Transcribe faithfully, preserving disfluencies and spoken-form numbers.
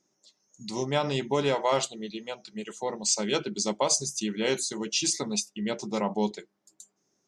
Двумя наиболее важными элементами реформы Совета Безопасности являются его численность и методы работы.